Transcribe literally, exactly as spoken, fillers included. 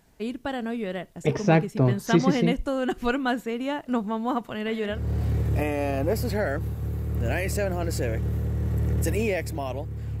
Ir para no llorar. Así Exacto. como que si pensamos sí, sí, sí. en esto de una forma seria, nos vamos a poner a llorar. And this is her, the ninety-seven Honda Civic. It's an E X model.